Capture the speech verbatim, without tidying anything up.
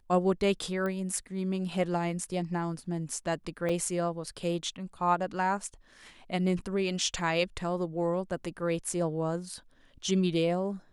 Or would they carry in screaming headlines the announcements that the grey seal was caged and caught at last, and in three-inch type tell the world that the great seal was Jimmie Dale,